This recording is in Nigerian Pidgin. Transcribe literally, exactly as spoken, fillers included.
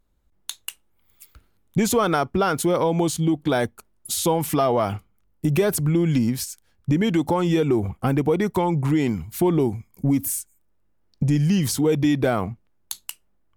This one na plant wey almost look like sunflower. E get blue leaves, the middle come yellow and the body come green follow with the leaves wey dey down.